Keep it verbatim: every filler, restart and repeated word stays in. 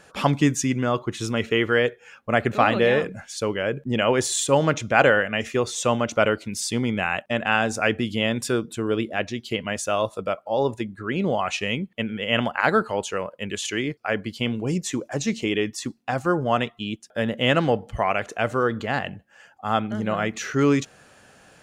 Pumpkin seed milk, which is my favorite when I could find oh, yeah. it. So good. You know, it's so much better. And I feel so much better consuming that. And as I began to, to really educate myself about all of the greenwashing in the animal agricultural industry, I became way too educated to ever want to eat an animal product ever again. Um, uh-huh. You know, I truly...